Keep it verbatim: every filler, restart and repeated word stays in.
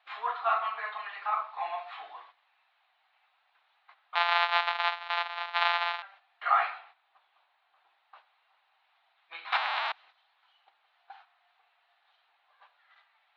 Fourth carbon पे तुमने लिखा कॉमा फोर, ट्राई मिथाइल।